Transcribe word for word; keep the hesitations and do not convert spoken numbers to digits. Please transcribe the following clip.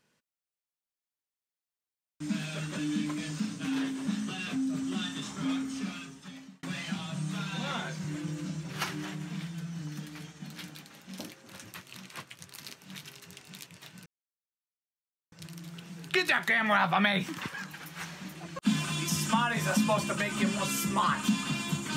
Get that camera off of me! These smarties are supposed to make you more smart.